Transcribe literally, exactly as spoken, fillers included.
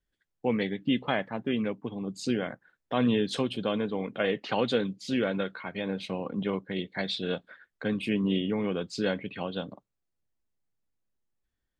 或每个地块它对应的不同的资源。当你抽取到那种哎调整资源的卡片的时候，你就可以开始根据你拥有的资源去调整了。